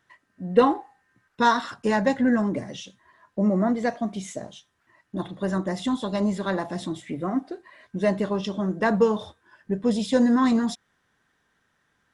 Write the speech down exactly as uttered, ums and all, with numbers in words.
dans, par et avec le langage au moment des apprentissages. Notre présentation s'organisera de la façon suivante. Nous interrogerons d'abord le positionnement énoncé